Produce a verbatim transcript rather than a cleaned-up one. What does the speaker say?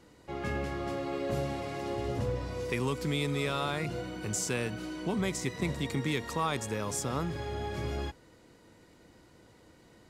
They looked me in the eye and said, "What makes you think you can be a Clydesdale, son?"